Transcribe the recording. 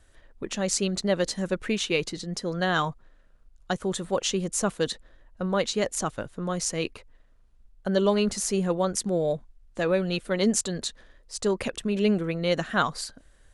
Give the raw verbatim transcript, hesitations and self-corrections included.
which I seemed never to have appreciated until now. I thought of what she had suffered, and might yet suffer for my sake, and the longing to see her once more, though only for an instant, still kept me lingering near the house,